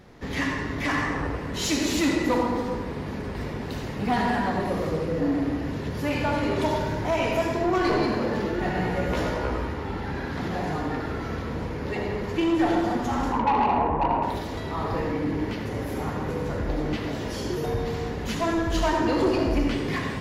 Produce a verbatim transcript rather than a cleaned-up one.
看看，咻咻中，你看看到没有？所以到这以后，哎，再多留一会儿，看看这个，看到吗？对，盯着，像抓住啊，对，再抓住这儿，七个，穿穿，留住眼睛，看。